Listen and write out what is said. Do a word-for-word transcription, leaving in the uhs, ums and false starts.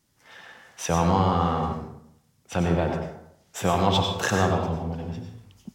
C'est vraiment un... ça m'évade. C'est vraiment genre très important pour moi la musique.